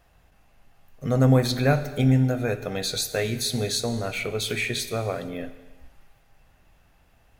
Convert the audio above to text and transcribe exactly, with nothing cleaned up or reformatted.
Но, на мой взгляд, именно в этом и состоит смысл нашего существования.